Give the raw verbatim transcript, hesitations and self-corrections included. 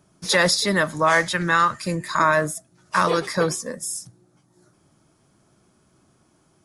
Ingestion of large amount can cause alkalosis.